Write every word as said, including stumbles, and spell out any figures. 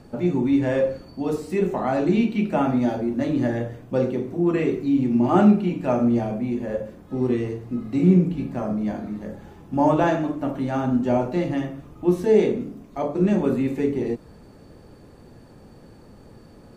हुई है वो सिर्फ अली की कामयाबी नहीं है, बल्कि पूरे ईमान की कामयाबी है, पूरे दीन की कामयाबी है। मौलाए मुत्तकियान जाते हैं उसे अपने वजीफे के